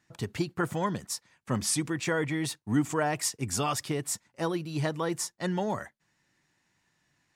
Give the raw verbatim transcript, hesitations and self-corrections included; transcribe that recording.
to peak performance from superchargers, roof racks, exhaust kits, L E D headlights, and more.